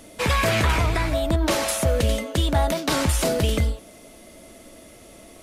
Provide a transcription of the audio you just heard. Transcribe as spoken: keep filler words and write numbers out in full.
떨리는 목소리 이 맘엔 북소리